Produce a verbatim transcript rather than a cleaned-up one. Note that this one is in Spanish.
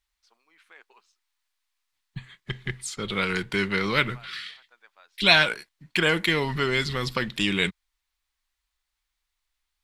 son muy feos. Son realmente feos. Es Bueno, fácil, es bastante fácil. claro, creo que un bebé es más factible.